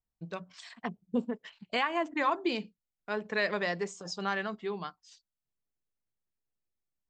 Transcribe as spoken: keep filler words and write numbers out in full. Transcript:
E hai altri hobby? Altre, vabbè, adesso suonare non più, ma